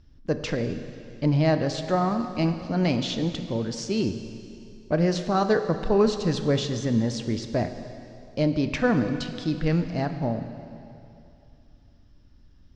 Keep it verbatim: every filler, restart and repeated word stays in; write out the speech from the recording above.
the trade and had a strong inclination to go to sea. But his father opposed his wishes in this respect and determined to keep him at home.